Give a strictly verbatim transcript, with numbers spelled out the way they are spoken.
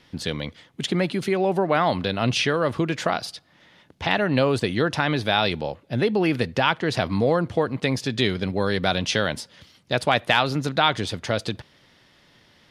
consuming, which can make you feel overwhelmed and unsure of who to trust. Pattern knows that your time is valuable, and they believe that doctors have more important things to do than worry about insurance. That's why thousands of doctors have trusted